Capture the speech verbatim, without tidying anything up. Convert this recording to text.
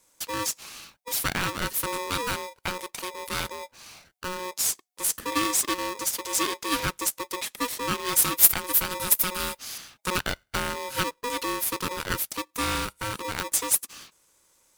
die vor allem auch von den Männern angetrieben werden. Und das Coole ist eben, dass du diese Idee hattest mit den Sprüchen, wenn du selbst angefangen hast, deine, deine ähm, Hemden, die du für deine Auftritte äh, immer anziehst,